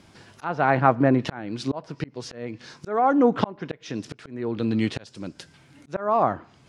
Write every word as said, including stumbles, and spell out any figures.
as I have many times, lots of people saying, there are no contradictions between the Old and the New Testament. There are.